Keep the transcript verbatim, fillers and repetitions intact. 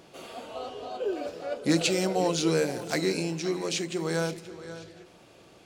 یکی این موضوعه. اگه اینجور باشه که باید